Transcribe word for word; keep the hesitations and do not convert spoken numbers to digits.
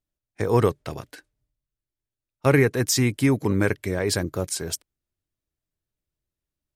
He odottavat. Harriet etsii kiukun merkkejä isän katseesta.